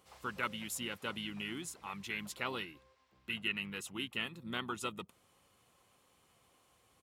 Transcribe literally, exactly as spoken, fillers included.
For W C F W News, I'm James Kelly. Beginning this weekend, members of the